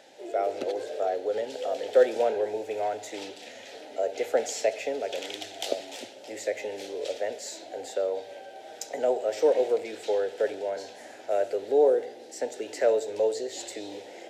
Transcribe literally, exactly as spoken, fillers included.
thousand votes by women. Um, in thirty-one, we're moving on to a different section, like a new, um, new section, new events. And so, I know a short overview for thirty-one. Uh, the Lord essentially tells Moses to